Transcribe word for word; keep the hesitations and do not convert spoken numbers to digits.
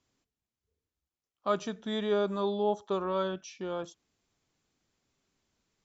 а четыре нло вторая часть